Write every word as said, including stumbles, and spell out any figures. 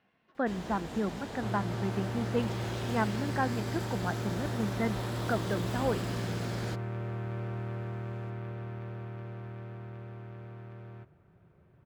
Phần giảm thiểu mất cân bằng về tính hy sinh nhằm nâng cao nhận thức của mọi tầng lớp nhân dân, cộng đồng xã hội.